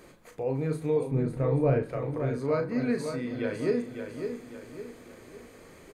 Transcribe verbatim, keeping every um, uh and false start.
Вполне сносные трамваи там производились, и я есть, я есть, я есть.